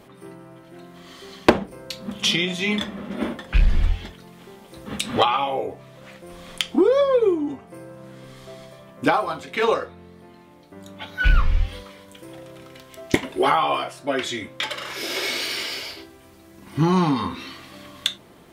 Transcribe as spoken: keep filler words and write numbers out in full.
Cheesy. Wow. Woo! That one's a killer. Wow, that's spicy. Hmm.